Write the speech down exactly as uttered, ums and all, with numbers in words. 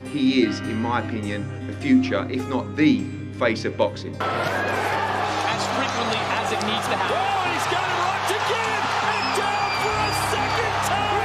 He is, in my opinion, the future, if not the face of boxing. As frequently as it needs to happen. Oh, he's got it right again! And down for a second time!